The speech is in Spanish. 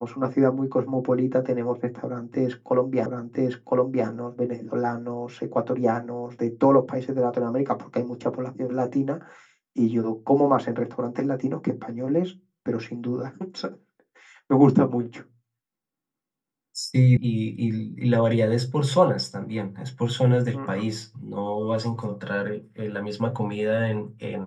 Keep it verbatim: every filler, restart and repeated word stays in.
Somos una ciudad muy cosmopolita, tenemos restaurantes colombianos, restaurantes colombianos, venezolanos, ecuatorianos, de todos los países de Latinoamérica, porque hay mucha población latina, y yo como más en restaurantes latinos que españoles, pero sin duda, ¿sabes? Me gusta mucho. Sí, y, y- y la variedad es por zonas también, es por zonas del Ujú. país. No vas a encontrar eh, la misma comida en, en